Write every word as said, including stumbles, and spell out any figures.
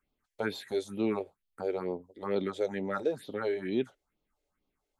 Pues que es duro, pero lo de los animales, revivir.